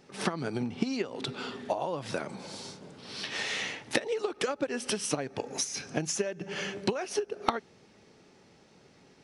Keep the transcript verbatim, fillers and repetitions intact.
from him and healed all of them. Then he looked up at his disciples and said, "Blessed are